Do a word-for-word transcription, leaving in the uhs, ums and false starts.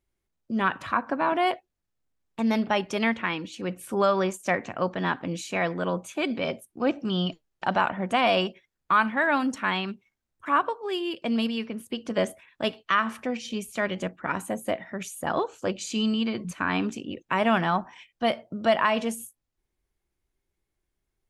not talk about it. And then by dinner time, she would slowly start to open up and share little tidbits with me about her day on her own time, probably, and maybe you can speak to this, like after she started to process it herself, like she needed time to eat, I don't know, but, but I just,